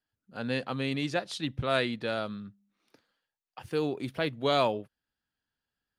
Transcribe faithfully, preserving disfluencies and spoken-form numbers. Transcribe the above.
And it, I mean, he's actually played. Um, I feel he's played well